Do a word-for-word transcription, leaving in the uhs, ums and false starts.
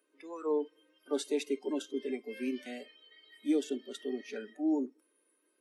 Doro rostește cunoscutele cuvinte: eu sunt păstorul cel bun,